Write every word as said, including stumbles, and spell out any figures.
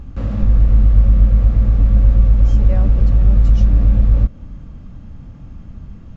сериал пять минут тишины.